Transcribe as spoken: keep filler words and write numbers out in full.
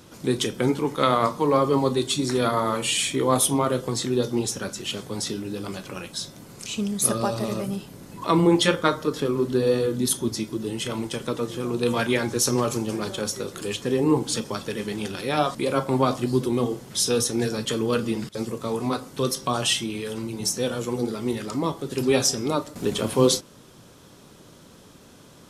De ce? Pentru că acolo avem o decizie și o asumare a Consiliului de Administrație și a Consiliului de la Metrorex. Și nu se uh, poate reveni. Am încercat tot felul de discuții cu dânsi, am încercat tot felul de variante să nu ajungem la această creștere. Nu se poate reveni la ea. Era cumva atributul meu să semnez acel ordin, pentru că a urmat toți pașii în minister, ajungând de la mine la mapă, trebuia semnat. Deci a fost